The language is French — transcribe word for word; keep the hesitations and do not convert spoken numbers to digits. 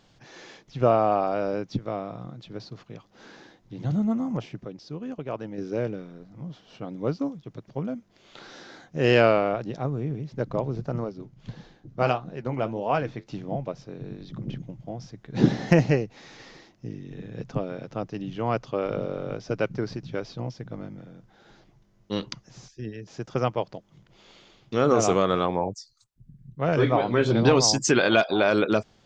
tu vas, tu vas, tu vas souffrir. Il dit, non, non, non, non, moi je suis pas une souris, regardez mes ailes, euh, moi, je suis un oiseau, il n'y a pas de problème. Et euh, elle dit, ah oui, oui, d'accord, vous êtes un oiseau. Voilà, et donc la morale, effectivement, bah, c'est, comme tu comprends, c'est que et être, être intelligent, être, euh, s'adapter aux situations, c'est quand même, euh, Mm. c'est c'est très important. Ouais, non, c'est Voilà. vrai, elle a l'air marrante. Ouais, C'est elle est vrai que moi, marrante, moi, elle j'aime est bien vraiment aussi, tu marrante. sais, la, la, la, la